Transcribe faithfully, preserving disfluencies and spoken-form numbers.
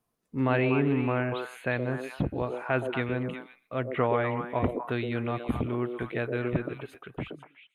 Marine Marcenas wa- has given a drawing of the eunuch flute together with a description.